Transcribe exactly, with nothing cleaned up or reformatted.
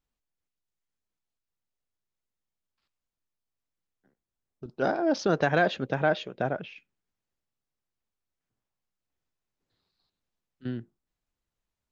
آه بس ما تحرقش ما تحرقش ما تحرقش. امم